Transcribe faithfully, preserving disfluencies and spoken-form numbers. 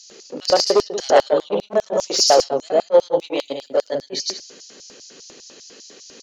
Va ser dotat amb un himne no oficial moderat del moviment independentista.